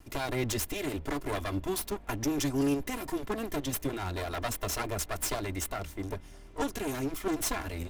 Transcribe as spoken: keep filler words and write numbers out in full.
e gestire il proprio avamposto aggiunge un'intera componente gestionale alla vasta saga spaziale di Starfield, oltre a influenzare il